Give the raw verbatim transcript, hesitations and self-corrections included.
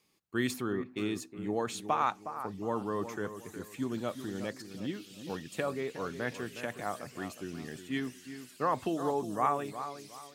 Breeze Through is your spot for your road trip. If you're fueling up for your next commute or your tailgate or adventure, check out a Breeze Through nearest you. They're on Pool Road in Raleigh.